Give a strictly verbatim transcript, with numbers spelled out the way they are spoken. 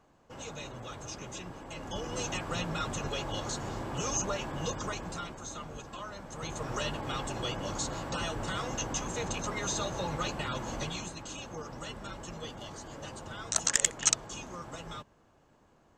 Only available by prescription and only at Red Mountain Weight Loss. Lose weight, look great in time for summer with R M three from Red Mountain Weight Loss. Dial pound two fifty from your cell phone right now and use the keyword Red Mountain Weight Loss. That's pound two fifty, keyword Red Mountain.